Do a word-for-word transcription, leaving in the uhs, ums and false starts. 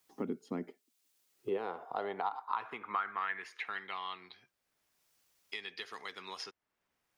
but it's like, yeah, I mean, I, I think my mind is turned on in a different way than Melissa's.